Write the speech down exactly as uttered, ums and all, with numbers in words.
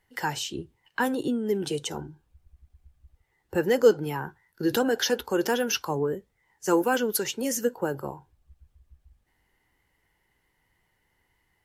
Kasi, ani innym dzieciom. Pewnego dnia, gdy Tomek szedł korytarzem szkoły, zauważył coś niezwykłego.